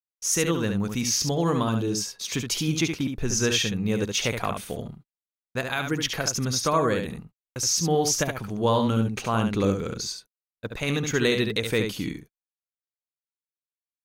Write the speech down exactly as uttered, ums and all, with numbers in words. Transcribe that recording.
Settle them with these small reminders strategically positioned near the checkout form. The average customer star rating, a small stack of well-known client logos, a payment-related F A Q,